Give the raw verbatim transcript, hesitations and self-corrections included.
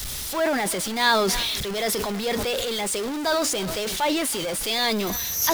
fueron asesinados. Rivera se convierte en la segunda docente fallecida este año.